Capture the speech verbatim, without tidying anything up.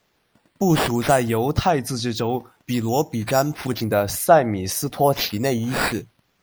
部署在犹太自治州比罗比詹附近的塞米斯托提内伊市。